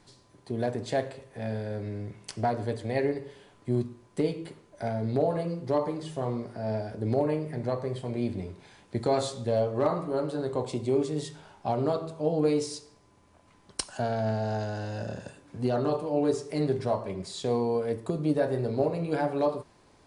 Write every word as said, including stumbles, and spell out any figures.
to let it check um, by the veterinarian, you take uh, morning droppings from uh, the morning and droppings from the evening, because the roundworms and the coccidiosis are not always uh, they are not always in the droppings. So it could be that in the morning you have a lot of